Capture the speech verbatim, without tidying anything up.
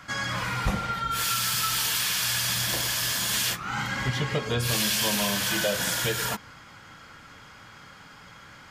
We should put this one in slow-mo and see that spit.